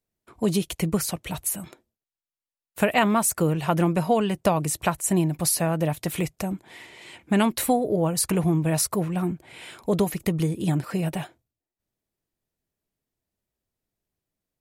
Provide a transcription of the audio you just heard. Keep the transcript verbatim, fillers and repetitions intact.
och gick till busshållplatsen. För Emmas skull hade de behållit dagisplatsen inne på Söder efter flytten. Men om två år skulle hon börja skolan och då fick det bli Enskede.